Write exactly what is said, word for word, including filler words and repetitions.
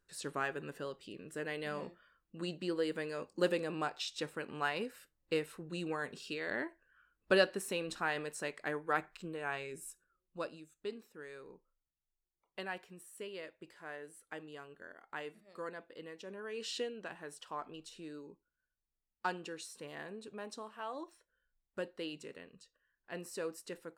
to survive in the Philippines. And I know mm-hmm. we'd be living a, living a much different life if we weren't here. But at the same time, it's like I recognize what you've been through. And I can say it because I'm younger. I've mm-hmm. grown up in a generation that has taught me to understand mental health, but they didn't. And so it's difficult